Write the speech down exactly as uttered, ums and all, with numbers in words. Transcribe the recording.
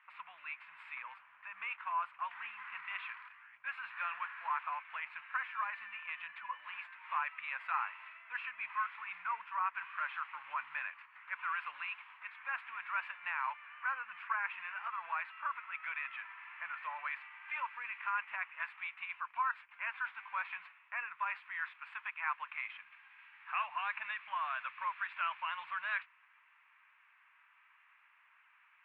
possible leaks in seals that may cause a lean condition. This is done with block-off plates and pressurizing the engine to at least five P S I. There should be virtually no drop in pressure for one minute. If there is a leak, it's best to address it now rather than trashing an otherwise perfectly good engine. And as always, feel free to contact S P T for parts, answers to questions, and advice for your specific application. How high can they fly? The Pro Freestyle Finals are next.